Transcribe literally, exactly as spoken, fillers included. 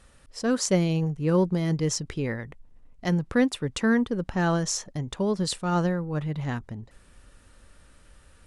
So saying, the old man disappeared, and the prince returned to the palace and told his father what had happened.